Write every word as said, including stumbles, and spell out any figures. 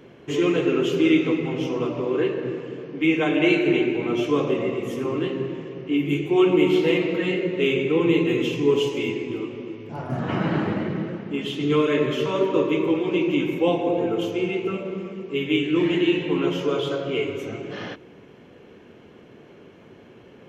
dello Spirito Consolatore, vi rallegri con la sua benedizione e vi colmi sempre dei doni del suo Spirito. Amen. Il Signore risorto vi comunichi il fuoco dello Spirito e vi illumini con la sua sapienza.